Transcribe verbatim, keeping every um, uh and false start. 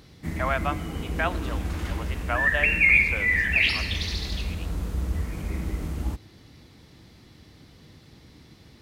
However, he fell ill and was invalidated from service and unfit for duty.